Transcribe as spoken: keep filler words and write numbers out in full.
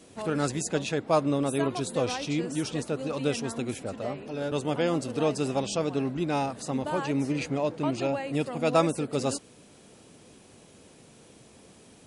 które nazwiska dzisiaj padną na tej uroczystości, już niestety odeszły z tego świata. Ale rozmawiając w drodze z Warszawy do Lublina w samochodzie, mówiliśmy o tym, że nie odpowiadamy tylko za